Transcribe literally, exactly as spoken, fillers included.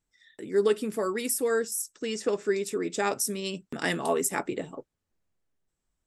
You're looking for a resource, please feel free to reach out to me. I'm always happy to help.